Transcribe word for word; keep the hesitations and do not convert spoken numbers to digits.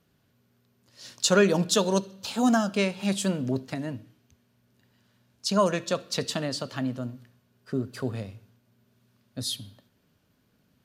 저를 영적으로 태어나게 해준 모태는 제가 어릴 적 제천에서 다니던 그 교회였습니다.